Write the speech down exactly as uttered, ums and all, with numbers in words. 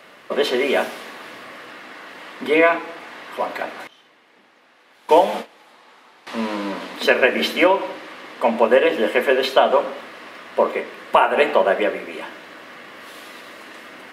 de ese día, llega Juan Carlos, con, mmm, se revistió con poderes de jefe de Estado, porque padre todavía vivía.